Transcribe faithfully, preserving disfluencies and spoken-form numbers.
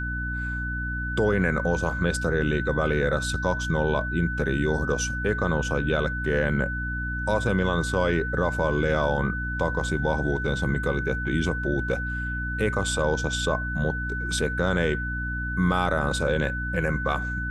toinen osa Mestarien liigan välierässä kaksi nolla Interin johdos ekan osan jälkeen. A C Milan sai Rafael Leaon takaisin vahvuutensa, mikä oli tietty iso puute ekassa osassa, mutta sekään ei määräänsä en- enempää